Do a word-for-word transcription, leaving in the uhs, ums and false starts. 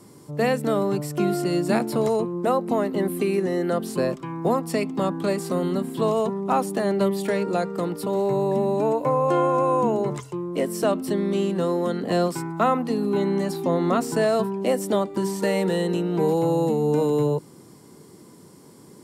There's no excuses at all, no point in feeling upset. Won't take my place on the floor, I'll stand up straight like I'm tall. It's up to me, no one else, I'm doing this for myself. It's not the same anymore.